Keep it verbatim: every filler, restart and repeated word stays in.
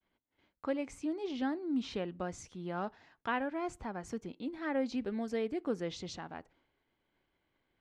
کلکسیون ژان میشل باسکیا قرار است توسط این حراجی به مزایده گذاشته شود.